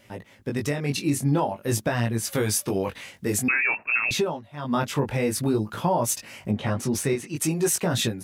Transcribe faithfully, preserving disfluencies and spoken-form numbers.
but the damage is not as bad as first thought. There's no on how much repairs will cost, and council says it's in discussions